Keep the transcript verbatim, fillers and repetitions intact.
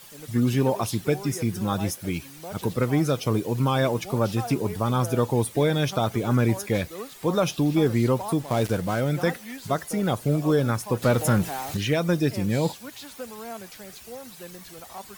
Využilo asi päťtisíc mladistvých. Ako prvý začali od mája očkovať deti od dvanásť rokov Spojené štáty americké. Podľa štúdie výrobcu Pfizer-BioNTech vakcína funguje na sto percent. Žiadne deti neoch...